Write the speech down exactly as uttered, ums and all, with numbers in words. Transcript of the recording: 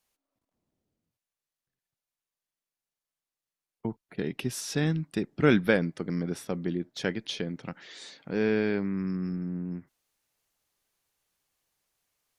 Ok, che sente... Però è il vento che mi destabilizza, cioè che c'entra? Ehm...